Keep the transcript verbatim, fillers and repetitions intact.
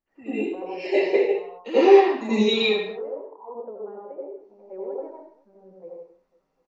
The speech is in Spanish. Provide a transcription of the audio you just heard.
Sí. Sí, sí. Tomate, cebolla, no sé.